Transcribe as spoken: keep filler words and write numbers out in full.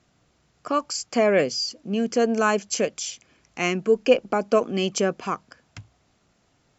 Cox Terrace Newton Life Church and Bukit Batok Nature Park